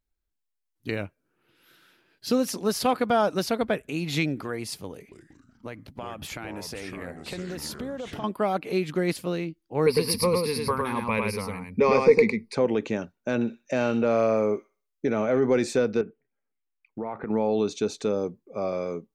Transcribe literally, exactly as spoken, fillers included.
Yeah. So let's let's talk about let's talk about aging gracefully, like Bob's like trying Bob's to say trying here. To Can say the spirit here. of punk rock age gracefully, or is, is it supposed to just burn out by design? design? No, no, I think, I think it totally can. And and uh, you know, everybody said that rock and roll is just a, a